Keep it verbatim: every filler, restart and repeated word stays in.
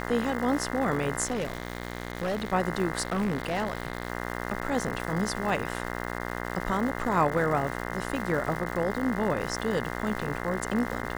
they had once more made sail, led by the Duke's own galley, a present from his wife, upon the prow whereof the figure of a golden boy stood pointing towards England.